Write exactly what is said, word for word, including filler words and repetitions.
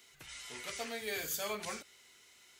कोलकाता में ये seven one